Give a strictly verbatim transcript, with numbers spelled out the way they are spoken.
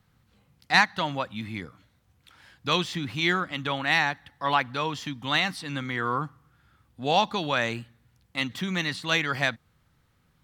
Act on what you hear. Those who hear and don't act are like those who glance in the mirror, walk away, and two minutes later have